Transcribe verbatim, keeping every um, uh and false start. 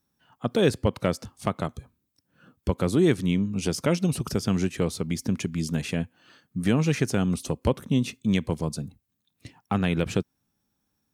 A to jest podcast Fuck Upy. Pokazuję w nim, że z każdym sukcesem w życiu osobistym czy biznesie wiąże się całe mnóstwo potknięć i niepowodzeń. A najlepsze